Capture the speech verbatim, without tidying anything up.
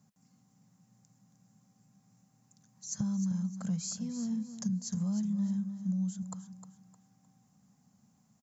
самая красивая танцевальная музыка